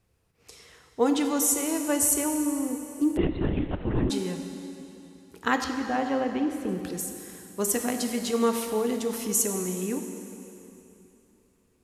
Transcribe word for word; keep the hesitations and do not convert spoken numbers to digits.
onde você vai ser um impressionista por um dia. A atividade ela é bem simples. Você vai dividir uma folha de ofício ao meio